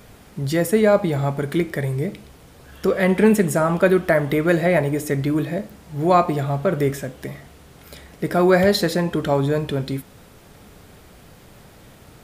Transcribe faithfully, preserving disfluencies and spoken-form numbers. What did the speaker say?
जैसे ही आप यहाँ पर क्लिक करेंगे तो एंट्रेंस एग्ज़ाम का जो टाइम टेबल है यानी कि शेड्यूल है वो आप यहाँ पर देख सकते हैं। लिखा हुआ है सेशन टू थाउजेंड ट्वेंटी।